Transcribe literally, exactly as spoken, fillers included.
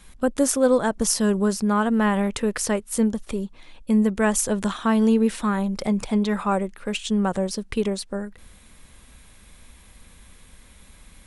But this little episode was not a matter to excite sympathy in the breasts of the highly refined and tender-hearted Christian mothers of Petersburg.